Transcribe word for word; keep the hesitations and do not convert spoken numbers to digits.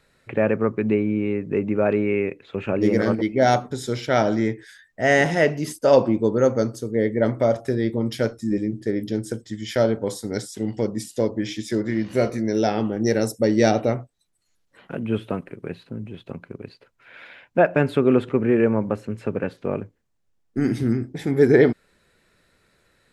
creare proprio dei, dei divari sociali Dei grandi enormi. gap sociali. È, è distopico, però penso che gran parte dei concetti dell'intelligenza artificiale possono essere un po' distopici se utilizzati nella maniera sbagliata. È giusto anche questo, è giusto anche questo. Beh, penso che lo scopriremo abbastanza presto, Ale. Mhm, vedremo.